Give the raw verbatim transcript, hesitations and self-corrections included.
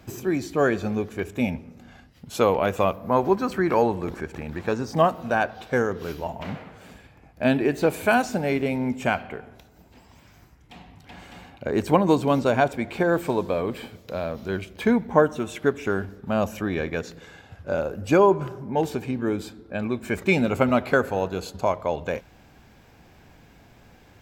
Three stories in Luke fifteen. So I thought, well, we'll just read all of Luke fifteen because it's not that terribly long. And it's a fascinating chapter. It's one of those ones I have to be careful about. Uh, there's two parts of Scripture, well, three, I guess. Uh, Job, most of Hebrews, and Luke fifteen, that if I'm not careful, I'll just talk all day.